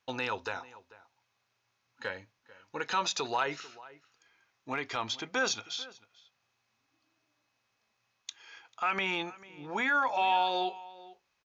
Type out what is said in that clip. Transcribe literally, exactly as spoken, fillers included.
nailed down. Okay? When it comes to life, when it comes to business. I mean, we're all